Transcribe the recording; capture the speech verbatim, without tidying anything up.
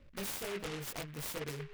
the savers of the city.